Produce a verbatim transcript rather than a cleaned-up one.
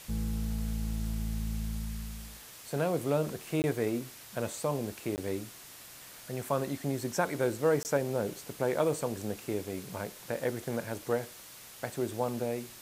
So now we've learnt the key of E and a song in the key of E, and you'll find that you can use exactly those very same notes to play other songs in the key of E, like Let Everything That Has Breath, Better Is One Day,